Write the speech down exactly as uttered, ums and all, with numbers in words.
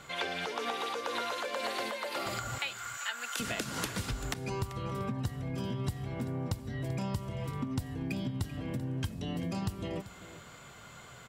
Hey, I'm Mickey Bear.